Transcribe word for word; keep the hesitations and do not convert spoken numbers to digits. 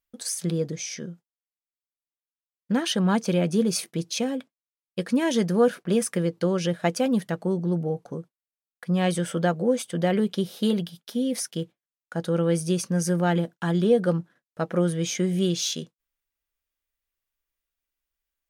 в следующую. Наши матери оделись в печаль, и княжий двор в Плескове тоже, хотя не в такую глубокую. Князю Судогостю далекий Хельги Киевский, которого здесь называли Олегом по прозвищу Вещий,